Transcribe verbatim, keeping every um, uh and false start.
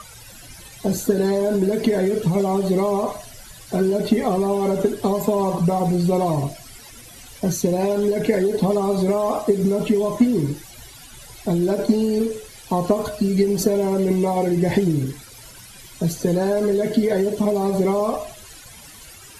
السلام لك أيتها العذراء التي أنارت الآفاق بعد الظلام. السلام لك أيتها العذراء ابنة وقيم التي عتقت جنسنا من نار الجحيم. السلام لك أيتها العذراء